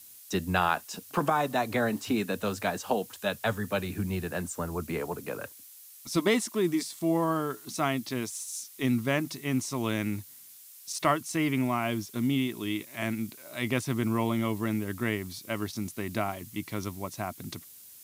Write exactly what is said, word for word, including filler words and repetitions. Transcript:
did not provide that guarantee that those guys hoped that everybody who needed insulin would be able to get it. So basically, these four scientists invent insulin, start saving lives immediately, and I guess have been rolling over in their graves ever since they died because of what's happened to them.